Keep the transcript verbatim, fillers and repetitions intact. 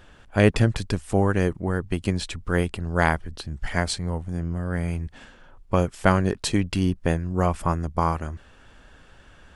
I attempted to ford it where it begins to break in rapids and passing over the moraine, but found it too deep and rough on the bottom.